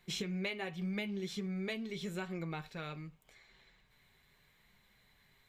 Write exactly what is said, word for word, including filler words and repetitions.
Männer, die männliche, männliche Sachen gemacht haben.